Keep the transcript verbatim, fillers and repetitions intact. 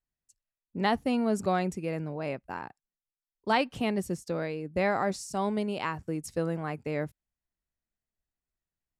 Nothing was going to get in the way of that. Like Candace's story, there are so many athletes feeling like they are